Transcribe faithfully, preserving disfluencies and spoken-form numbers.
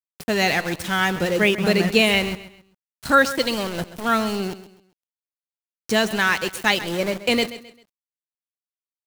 to that every time, but it, but again, her sitting on the throne does not excite me, and it and it